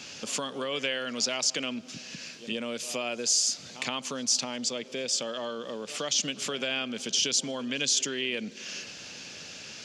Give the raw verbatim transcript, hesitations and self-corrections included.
the front row there and was asking them, you know, if uh, this conference times like this are, are a refreshment for them, if it's just more ministry. And